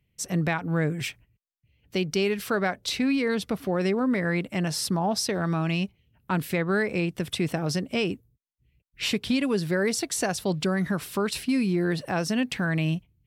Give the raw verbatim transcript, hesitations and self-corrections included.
and Baton Rouge. They dated for about two years before they were married in a small ceremony on February eighth of two thousand eight. Shaquita was very successful during her first few years as an attorney